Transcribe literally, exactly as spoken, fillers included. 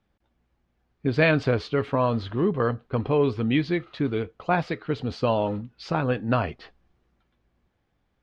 His ancestor, Franz Gruber, composed the music to the classic Christmas song "Silent Night".